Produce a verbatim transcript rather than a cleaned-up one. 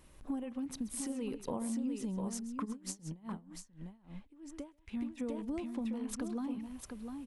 What had once been silly or amusing was gruesome now. It was death peering through a willful mask of life.